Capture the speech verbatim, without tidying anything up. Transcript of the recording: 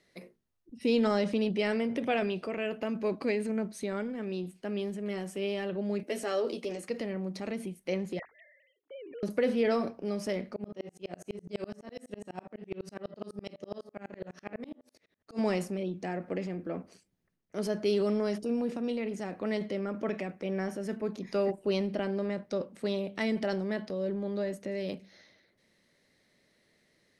Sí, no, definitivamente para mí correr tampoco es una opción. A mí también se me hace algo muy pesado y tienes que tener mucha resistencia. Pues prefiero, no sé, como te decía, si llego a estar estresada, prefiero usar otros métodos para relajarme, como es meditar, por ejemplo. O sea, te digo, no estoy muy familiarizada con el tema porque apenas hace poquito fui entrándome a to- fui adentrándome a todo el mundo este de